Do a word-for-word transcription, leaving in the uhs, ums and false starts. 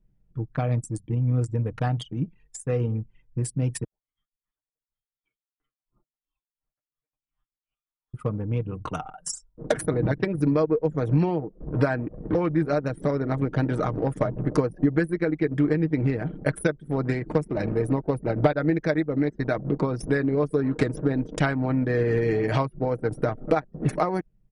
currencies being used in the country, saying this makes it from the middle class. Excellent. I think Zimbabwe offers more than all these other Southern African countries have offered, because you basically can do anything here except for the coastline. There's no coastline. But I mean, Kariba makes it up, because then you also you can spend time on the houseboats and stuff. But if I were